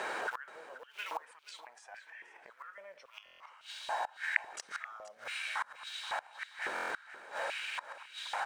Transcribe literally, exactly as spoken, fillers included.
We're going to move a little bit away from the swing set, and we're going to draw um,